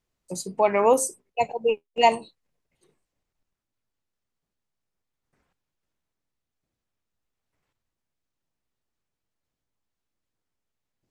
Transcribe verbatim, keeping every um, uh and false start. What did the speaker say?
Se supone, vos, la comida,